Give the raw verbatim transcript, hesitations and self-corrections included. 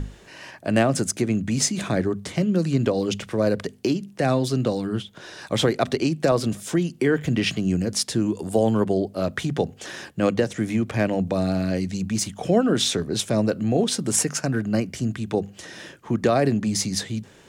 announced it's giving B C Hydro ten million dollars to provide up to eight thousand dollars, or sorry, up to eight thousand free air conditioning units to vulnerable uh, people. Now, a death review panel by the B C Coroner's Service found that most of the six hundred nineteen people who died in B C's heat